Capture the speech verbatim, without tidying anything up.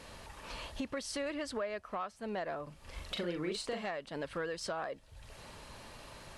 He pursued his way across the meadow till he reached the hedge on the further side.